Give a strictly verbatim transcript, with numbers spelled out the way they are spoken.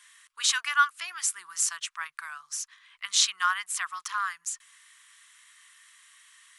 We shall get on famously with such bright girls." And she nodded several times.